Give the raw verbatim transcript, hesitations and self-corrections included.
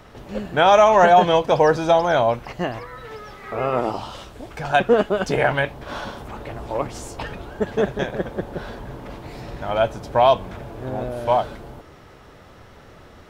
No, don't worry. I'll milk the horses on my own. Ugh. God damn it. Fucking horse. No, that's its problem. It won't uh, fuck.